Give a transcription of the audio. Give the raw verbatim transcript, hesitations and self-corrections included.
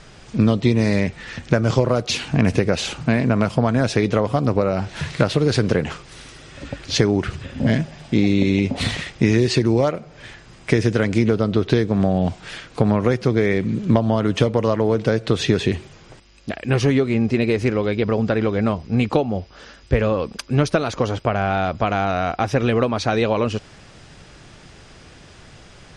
no tiene la mejor racha en este caso, ¿eh? La mejor manera es seguir trabajando para la suerte se entrena, seguro, ¿eh? y, y desde ese lugar quédese tranquilo tanto usted como, como el resto, que vamos a luchar por darle vuelta a esto sí o sí. No soy yo quien tiene que decir lo que hay que preguntar y lo que no, ni cómo, pero no están las cosas para, para hacerle bromas a Diego Alonso.